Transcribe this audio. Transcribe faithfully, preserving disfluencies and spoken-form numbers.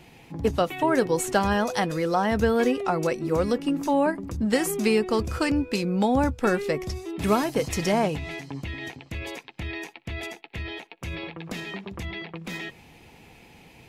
If affordable style and reliability are what you're looking for, this vehicle couldn't be more perfect. Drive it today.